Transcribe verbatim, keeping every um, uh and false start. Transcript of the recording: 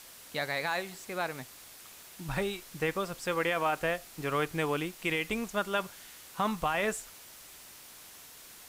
क्या कहेगा आयुष इसके बारे में? भाई देखो, सबसे बढ़िया बात है जो रोहित ने बोली कि रेटिंग्स मतलब हम बायस